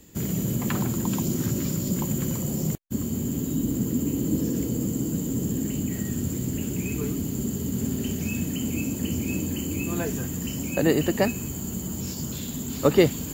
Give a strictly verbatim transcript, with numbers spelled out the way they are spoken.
Tak ada, dia tekan. Okey.